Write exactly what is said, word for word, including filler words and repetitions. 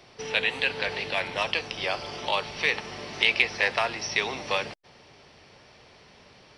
surrender करने का नाटक किया और फिर ए के सैंतालीस से उन पर